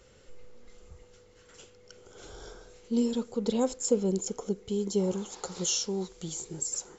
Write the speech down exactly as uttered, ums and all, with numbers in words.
лера кудрявцева энциклопедия русского шоу бизнеса